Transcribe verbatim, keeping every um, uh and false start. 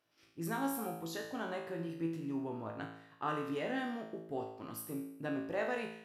I znala sam u početku na neke od njih biti ljubomorna, ali vjerujem mu u potpunosti, da me prevari